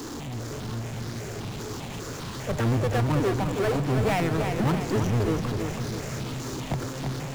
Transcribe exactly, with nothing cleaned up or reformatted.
Потому что такое, как твои хозяева, мой друг.